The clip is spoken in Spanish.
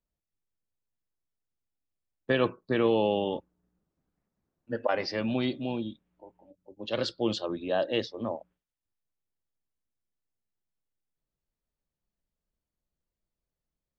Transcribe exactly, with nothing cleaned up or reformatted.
Pero, pero me parece muy, muy, con, con- con mucha responsabilidad eso, ¿no?